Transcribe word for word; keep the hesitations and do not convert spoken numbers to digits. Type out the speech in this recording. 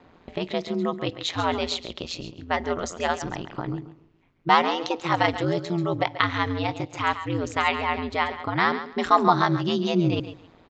فکرتون رو به چالش بکشید و درستی آزمایی کنید. برای اینکه توجهتون رو به اهمیت تفریح و سرگرمی جلب کنم، میخوام با هم دیگه یه